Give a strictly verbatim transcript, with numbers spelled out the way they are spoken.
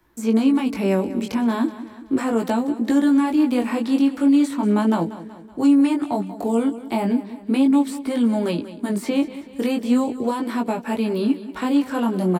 जिनै मायथाइयाव बिथाङा भारतआव दोरोङारि देरहागिरिफोरनि सन्मानाव women of gold and main of steel मुङै मोनसे रेडिअ' वान हाबाफारिनि फारि खालामदोंमोन।